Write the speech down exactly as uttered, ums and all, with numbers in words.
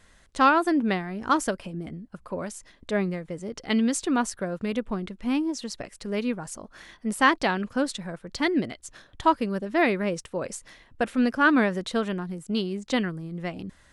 Charles and Mary also came in, of course, during their visit, and Mister Musgrove made a point of paying his respects to Lady Russell, and sat down close to her for ten minutes, talking with a very raised voice, but from the clamour of the children on his knees, generally in vain.